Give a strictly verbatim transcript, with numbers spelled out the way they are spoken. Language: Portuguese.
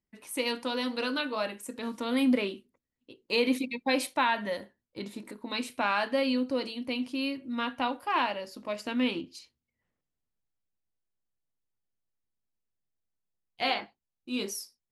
Porque você eu tô lembrando agora que você perguntou, eu lembrei. Ele fica com a espada. Ele fica com uma espada e o tourinho tem que matar o cara, supostamente. É, isso.